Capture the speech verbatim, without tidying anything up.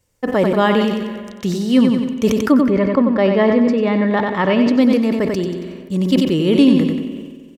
പരിപാടിയിൽ തീയും തിരക്കും തിരക്കും കൈകാര്യം ചെയ്യാനുള്ള അറേഞ്ച്മെന്റിനെ പറ്റി എനിക്ക് പേടിയുണ്ട്.